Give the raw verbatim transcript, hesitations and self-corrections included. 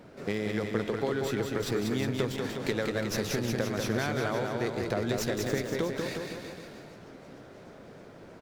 Eh, los protocolos y los procedimientos que la Organización Internacional, la O C D E, establece al efecto